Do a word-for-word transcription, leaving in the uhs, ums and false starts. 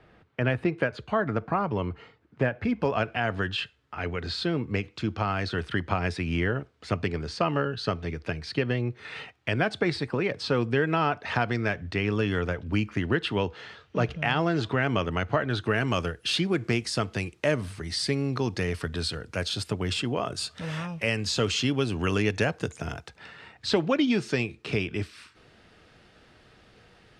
And I think that's part of the problem, that people on average, I would assume, make two pies or three pies a year, something in the summer, something at Thanksgiving, and that's basically it. So they're not having that daily or that weekly ritual. Like mm-hmm. Alan's grandmother, my partner's grandmother, she would bake something every single day for dessert. That's just the way she was. Wow. And so she was really adept at that. So what do you think, Kate, if